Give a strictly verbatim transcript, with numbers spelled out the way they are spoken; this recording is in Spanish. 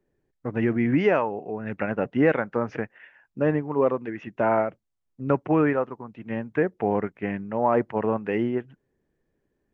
donde yo vivía o, o en el planeta Tierra. Entonces, no hay ningún lugar donde visitar. No puedo ir a otro continente porque no hay por dónde ir.